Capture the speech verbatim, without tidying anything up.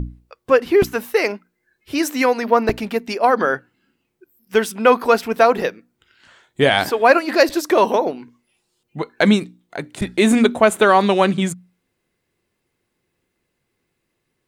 But here's the thing. He's the only one that can get the armor. There's no quest without him. Yeah. So why don't you guys just go home? I mean, isn't the quest there on the one he's...